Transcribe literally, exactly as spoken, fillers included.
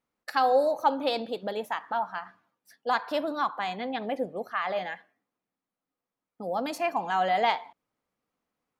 เขาคอมเพลนผิดบริษัทเปล่าคะล็อตที่เพิ่งออกไปนั่นยังไม่ถึงลูกค้าเลยนะหนูว่าไม่ใช่ของเราแล้วแหละ